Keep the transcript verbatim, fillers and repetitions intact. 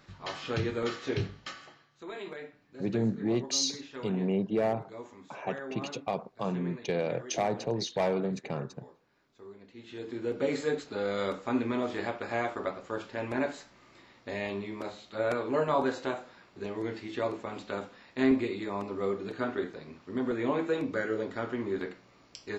I'll show you those too. So anyway, within weeks in media had picked up on the title's violent content. So we're going to teach you through the basics, the fundamentals you have to have for about the first ten minutes. And you must uh, learn all this stuff, but then we're going to teach you all the fun stuff and get you on the road to the country thing. Remember, the only thing better than country music is